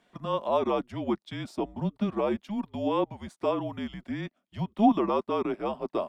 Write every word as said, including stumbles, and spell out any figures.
આ રાજ્યો વચ્ચે સમૃદ્ધ રાયચુર દોઆબ વિસ્તારોને લીધે યુદ્ધો લડાતા રહ્યા હતા.